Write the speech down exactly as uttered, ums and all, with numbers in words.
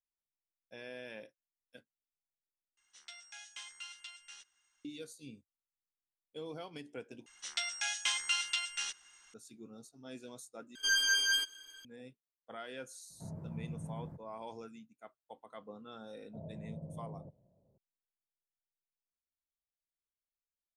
É, é- e assim, eu realmente pretendo da segurança, mas é uma cidade, né? Praias também não faltam, a orla de, de Cap- Copacabana é, não tem nem o que falar.